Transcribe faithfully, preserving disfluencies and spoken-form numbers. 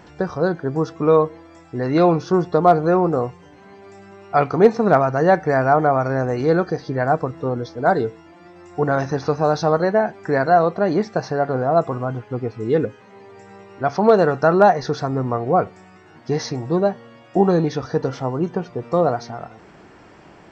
espejo del crepúsculo le dio un susto a más de uno. Al comienzo de la batalla creará una barrera de hielo que girará por todo el escenario. Una vez destrozada esa barrera, creará otra y esta será rodeada por varios bloques de hielo. La forma de derrotarla es usando el mangual, que es sin duda uno de mis objetos favoritos de toda la saga.